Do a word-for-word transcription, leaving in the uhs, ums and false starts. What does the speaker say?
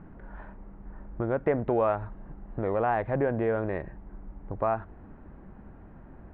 มึงก็เตรียมตัวเหลือเวลาแค่เดือนเดียวเนี่ยถูกปะ